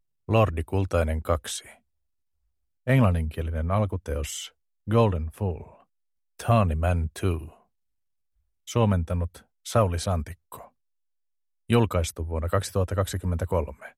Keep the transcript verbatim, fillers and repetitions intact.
Lordi Kultainen kaksi. Englanninkielinen alkuteos Golden Fool. Tawny Man two. Suomentanut Sauli Santikko. Julkaistu vuonna kaksituhattakaksikymmentäkolme.